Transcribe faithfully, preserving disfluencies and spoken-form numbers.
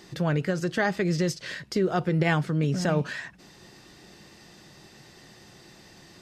twenty because the traffic is just too up and down for me. Right. So